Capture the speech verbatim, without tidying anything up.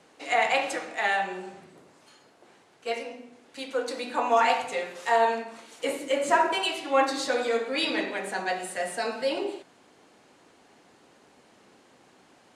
uh, active, um, getting people to become more active. Um, it's, it's something if you want to show your agreement when somebody says something.